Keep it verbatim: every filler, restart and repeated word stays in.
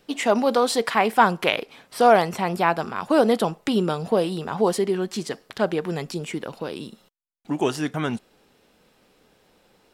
全部都是开放给所有人参加的嘛？会有那种闭门会议嘛？或者是例如说记者特别不能进去的会议？如果是他们